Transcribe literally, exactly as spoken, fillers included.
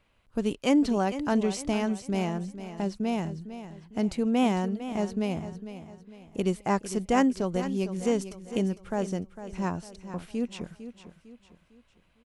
For the intellect understands man as man, and to man as man. It is accidental that he exist in the present, past, or future.